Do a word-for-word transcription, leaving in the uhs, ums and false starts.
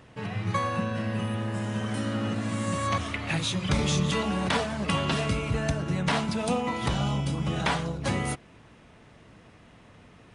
还是于是中那个流泪的脸盆头。